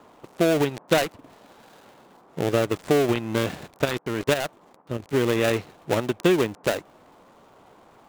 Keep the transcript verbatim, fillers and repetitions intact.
a four-win stake, although the four-win uh, data is out. It's really a one to two win stake.